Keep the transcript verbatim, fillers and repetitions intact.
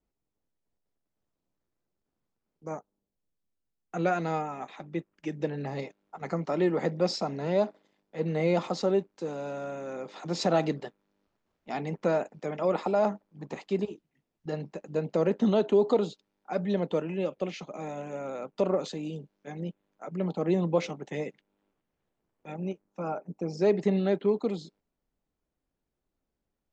لا لا، انا حبيت جدا النهايه. انا كان تعليقي الوحيد بس على النهايه ان هي حصلت آه، في حدث سريع جدا. يعني انت انت من اول حلقه بتحكي لي، ده انت ده انت وريتني النايت ووكرز قبل ما توريني ابطال الشخ... آه، ابطال الرئيسيين، فاهمني؟ قبل ما توريني البشر بتهيألي، فاهمني؟ فانت ازاي بتنهي النايت ووكرز؟